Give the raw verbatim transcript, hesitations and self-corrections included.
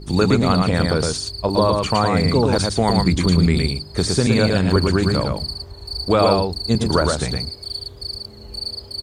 Living on campus, a love triangle has formed between me, Ksenia, and Rodrigo. Well, interesting.